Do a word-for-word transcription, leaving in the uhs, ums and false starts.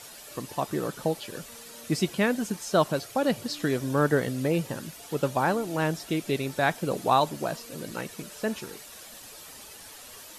from popular culture. You see, Kansas itself has quite a history of murder and mayhem, with a violent landscape dating back to the Wild West in the nineteenth century.